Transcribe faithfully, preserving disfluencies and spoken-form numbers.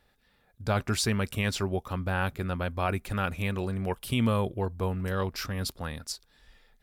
Doctors say my cancer will come back and that my body cannot handle any more chemo or bone marrow transplants.